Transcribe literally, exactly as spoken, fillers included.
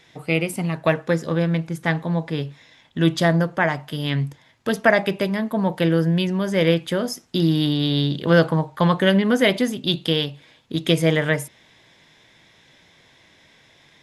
mujeres en la cual pues obviamente están como que luchando para que pues para que tengan como que los mismos derechos y bueno como, como que los mismos derechos y, y que y que se les